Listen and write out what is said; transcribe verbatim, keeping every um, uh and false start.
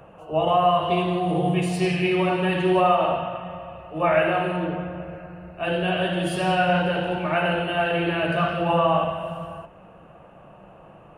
وراقبوه في السر والنجوى واعلموا أن أجسادكم على النار لا تقوى.